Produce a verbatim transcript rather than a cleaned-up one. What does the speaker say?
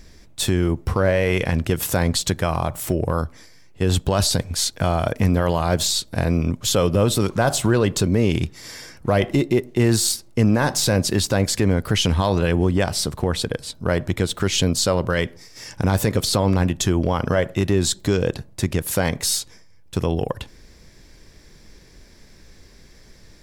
to pray and give thanks to God for his blessings uh, in their lives. And so those are, that's really, to me, right, it, it is, in that sense, is Thanksgiving a Christian holiday? Well, yes, of course it is, right? Because Christians celebrate, and I think of Psalm ninety-two one, right? It is good to give thanks to the Lord.